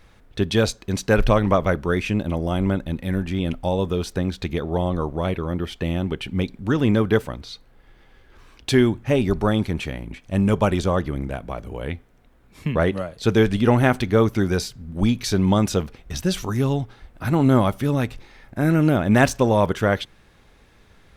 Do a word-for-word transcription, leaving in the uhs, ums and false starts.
to just, instead of talking about vibration and alignment and energy and all of those things to get wrong or right or understand, which make really no difference, to, hey, your brain can change. And nobody's arguing that, by the way. Right? Right. So there, you don't have to go through this weeks and months of, is this real? I don't know. I feel like, I don't know. And that's the law of attraction.